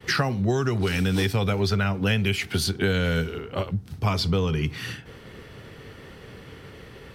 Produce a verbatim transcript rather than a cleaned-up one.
Trump were to win, and they thought that was an outlandish uh, possibility,